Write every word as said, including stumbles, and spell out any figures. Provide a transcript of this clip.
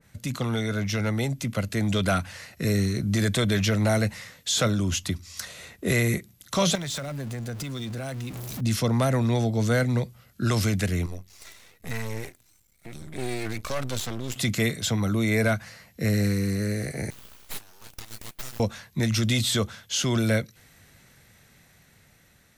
Con i ragionamenti partendo da eh, direttore del giornale Sallusti. Eh, cosa ne sarà del tentativo di Draghi di formare un nuovo governo? Lo vedremo. Eh, eh, ricorda Sallusti che insomma lui era eh, nel giudizio sul